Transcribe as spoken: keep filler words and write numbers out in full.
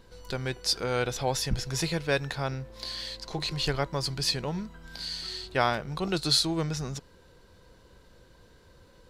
damit äh, das Haus hier ein bisschen gesichert werden kann. Jetzt gucke ich mich hier gerade mal so ein bisschen um. Ja, im Grunde ist es so, wir müssen uns